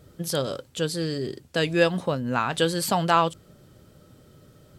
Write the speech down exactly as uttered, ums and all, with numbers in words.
者就是的冤魂啦，就是送到